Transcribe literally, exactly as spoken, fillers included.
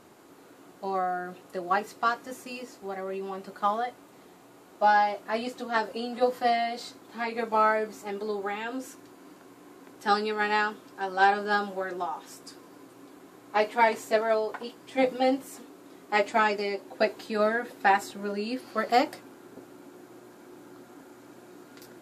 or the white spot disease, whatever you want to call it. But I used to have angelfish, tiger barbs, and blue rams. I'm telling you right now, a lot of them were lost. I tried several ick treatments. I tried the quick cure, fast relief for ick.